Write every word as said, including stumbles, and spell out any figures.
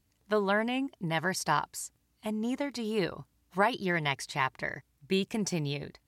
The learning never stops, and neither do you. Write your next chapter. Be continued